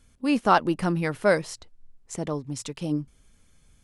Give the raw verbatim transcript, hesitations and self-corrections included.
"We thought we'd come here first," said old Mister King.